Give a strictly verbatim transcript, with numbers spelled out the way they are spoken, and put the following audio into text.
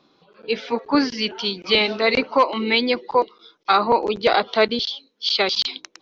ifuku ziti genda ariko umenye ko aho ujya atari shyashya